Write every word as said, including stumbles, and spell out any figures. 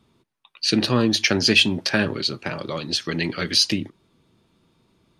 Sometimes transition towers are power lines running over steep.